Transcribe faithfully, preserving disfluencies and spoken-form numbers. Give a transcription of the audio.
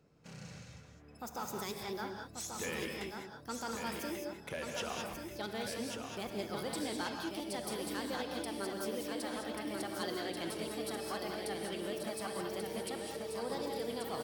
Was draußen sein, Fremder? Was draußen sein, Fremder? Kommt da noch was zu? Ketchup. John Wilson, wir hätten den Original Barbecue Ketchup, Chili-Cranberry Ketchup, Mango-Zwiebel-Ketchup, Paprika-Ketchup, All-American Steak-Ketchup, Kräuter-Ketchup, Curry-Gewürz-Ketchup und Senf-Ketchup oder den Thüringer Wurst.